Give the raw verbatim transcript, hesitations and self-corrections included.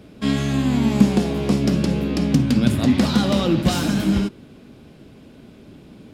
Me he zampado el pan.